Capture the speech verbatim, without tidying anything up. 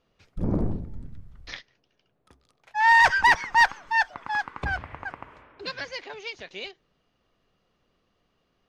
Nunca pensei que é gente aqui.